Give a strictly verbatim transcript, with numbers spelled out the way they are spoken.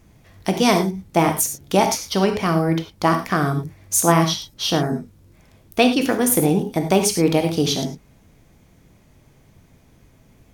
Again, that's getjoypowered.com slash SHRM. Thank you for listening, and thanks for your dedication.